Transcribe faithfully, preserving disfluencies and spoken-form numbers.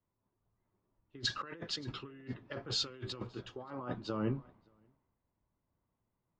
His credits include episodes of "The Twilight Zone",